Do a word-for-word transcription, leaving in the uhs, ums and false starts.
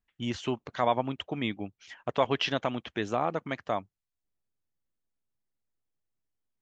E isso acabava muito comigo. A tua rotina tá muito pesada? Como é que tá?